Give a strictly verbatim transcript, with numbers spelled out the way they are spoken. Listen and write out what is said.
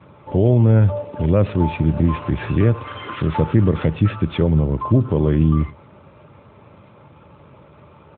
Полная, лила свой серебристый свет с высоты бархатисто-темного купола и...